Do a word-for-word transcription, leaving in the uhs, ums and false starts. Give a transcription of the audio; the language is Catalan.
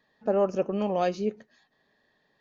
per ordre cronològic